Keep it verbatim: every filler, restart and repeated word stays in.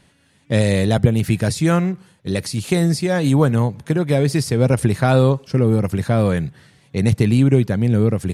Eh, la planificación, la exigencia, y bueno, creo que a veces se ve reflejado, yo lo veo reflejado en, en este libro y también lo veo reflejado